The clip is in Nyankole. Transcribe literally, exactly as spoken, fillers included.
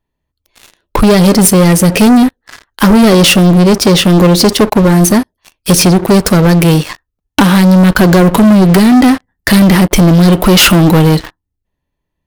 Kuyahiriza yaaza Kenya ahu yayeshongwire ekyeshongoro kye ky'okubanza ekirikwetwa Bageya. Ahanyuma akagaruka omu Uganda kandi hati nimwo arikweshongorera.